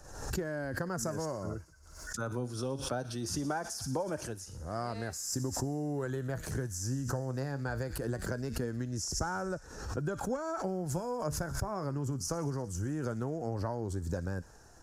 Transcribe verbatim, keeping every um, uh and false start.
Que, comment ça yes, va? Ça va, vous autres, Pat, J C, Max? Bon mercredi. Ah, merci beaucoup. Les mercredis qu'on aime avec la chronique municipale. De quoi on va faire part à nos auditeurs aujourd'hui, Renaud? On jase, évidemment.